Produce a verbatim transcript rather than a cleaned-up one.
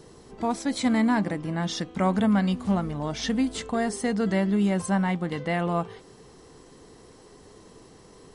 Posvećena je nagradi našeg programa Nikola Milošević, koja se dodeljuje za najbolje delo